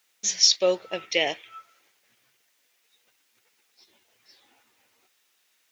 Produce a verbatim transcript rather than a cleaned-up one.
spoke of death.